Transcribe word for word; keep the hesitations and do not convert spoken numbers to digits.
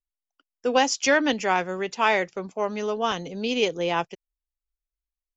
The West German driver retired from Formula One immediately after.